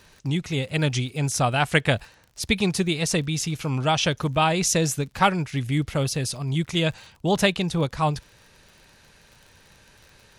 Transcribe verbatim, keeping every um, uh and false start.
nuclear energy in South Africa. Speaking to the S A B C from Russia, Kubai says the current review process on nuclear will take into account